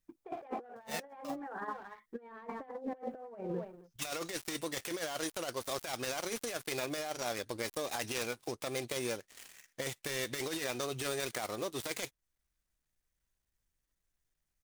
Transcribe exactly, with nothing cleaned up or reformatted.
Claro que sí, porque es que me da risa la cosa, o sea, me da risa y al final me da rabia, porque esto ayer, justamente ayer, este, vengo llegando yo en el carro, ¿no? Tú sabes que